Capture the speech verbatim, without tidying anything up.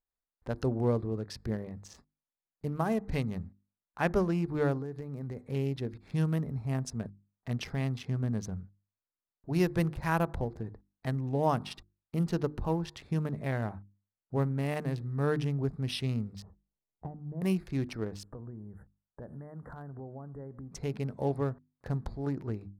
that the world will experience. In my opinion, I believe we are living in the age of human enhancement and transhumanism. We have been catapulted and launched into the post-human era where man is merging with machines. And many futurists believe that mankind will one day be taken over completely